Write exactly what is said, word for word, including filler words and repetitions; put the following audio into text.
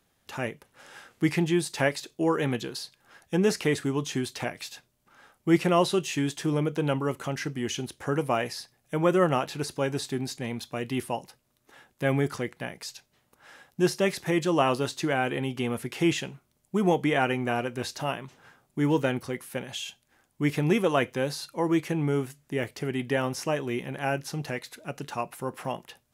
Type. We can choose text or images. In this case, we will choose text. We can also choose to limit the number of contributions per device and whether or not to display the students' names by default. Then we click Next. This next page allows us to add any gamification. We won't be adding that at this time. We will then click Finish. We can leave it like this, or we can move the activity down slightly and add some text at the top for a prompt.